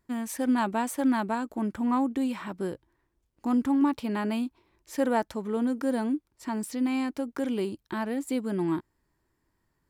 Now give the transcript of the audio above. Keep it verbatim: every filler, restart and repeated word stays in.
सोरनाबा सोरनाबा गन्थङाव दै हाबो, गन्थं माथेनानै सोरबा थब्ल'नो गोरों, सानस्रिनायाथ' गोरलै आरो जेबो नङा।